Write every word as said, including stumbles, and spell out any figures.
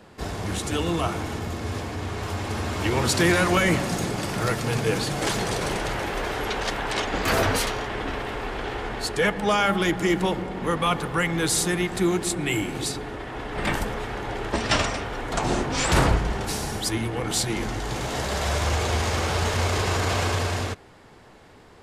You're still alive. You want to stay that way? I recommend this. Step lively, people. We're about to bring this city to its knees. See you want to see it.